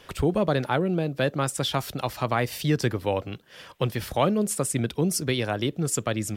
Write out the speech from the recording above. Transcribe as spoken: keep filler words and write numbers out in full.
Oktober bei den Ironman-Weltmeisterschaften auf Hawaii Vierte geworden. Und wir freuen uns, dass sie mit uns über ihre Erlebnisse bei diesem